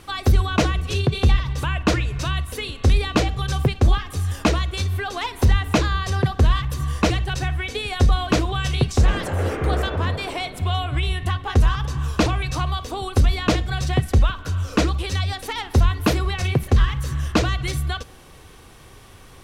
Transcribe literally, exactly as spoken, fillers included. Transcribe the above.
Boys, you a bad idiot, bad breed, bad seed. Me a make no fi quats, bad influence. That's all on no got. Get up every day about you a lick shot. Put up on the heads, but real top a top. Hurry come up fools, me a make no chest back. Looking at yourself and see where it's at. Bad is not.